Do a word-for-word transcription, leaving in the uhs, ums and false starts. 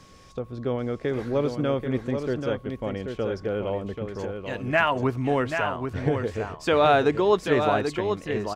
Stuff is going okay, but let us know if anything starts acting funny, and Shelly's got it all under control. Yeah, now with more sound. With more sound. So uh, the goal of today's live stream is